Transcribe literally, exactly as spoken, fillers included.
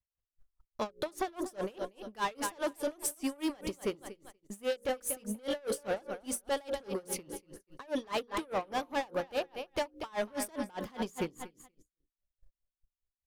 Auto চালকজনে গাড়ী চালকজনক চিঞৰি মাতিছিল যিয়ে তেওঁক ছিগনেলৰ ওচৰত পিছ পেলাই থৈ গৈছিল আৰু লাইটটো ৰঙা হোৱাৰ আগতে তেওঁক পাৰ হৈ যোৱাত বাধা দিছিল।